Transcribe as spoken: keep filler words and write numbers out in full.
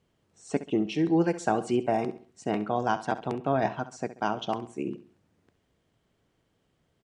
食完朱古力手指餅，成個垃圾桶都係黑色包裝紙